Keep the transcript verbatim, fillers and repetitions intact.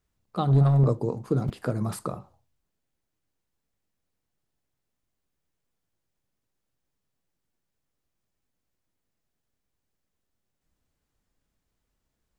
感じの音楽を普段聞かれますか？